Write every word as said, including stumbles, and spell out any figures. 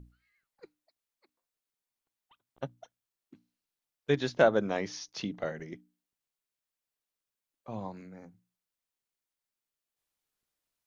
They just have a nice tea party. Oh man.